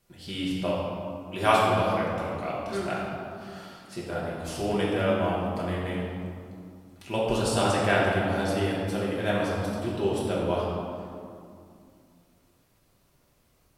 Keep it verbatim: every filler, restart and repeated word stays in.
hiihto, lihaskuntaharjoittelun kautta sitä, mm. sitä niin kuin suunnitelmaa, mutta niin, niin loppusessahan se kääntyikin vähän siihen, että se oli enemmän semmoista jutustelua